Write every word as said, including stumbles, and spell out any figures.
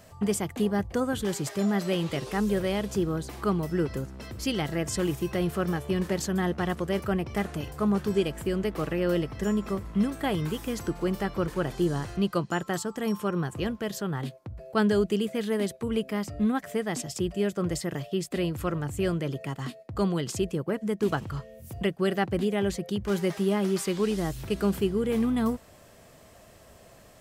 Desactiva todos los sistemas de intercambio de archivos como Bluetooth. Si la red solicita información personal para poder conectarte, como tu dirección de correo electrónico, nunca indiques tu cuenta corporativa ni compartas otra información personal. Cuando utilices redes públicas, no accedas a sitios donde se registre información delicada, como el sitio web de tu banco. Recuerda pedir a los equipos de T I y seguridad que configuren una U